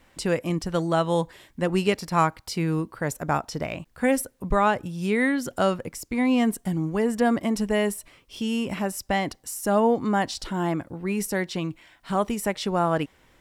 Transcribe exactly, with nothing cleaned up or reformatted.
to it into the level that we get to talk to Chris about today. Chris brought years of experience and wisdom into this. He has spent so much time researching healthy sexuality,